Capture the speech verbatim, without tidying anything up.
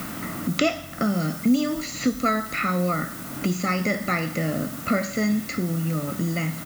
get a new superpower decided by the person to your left.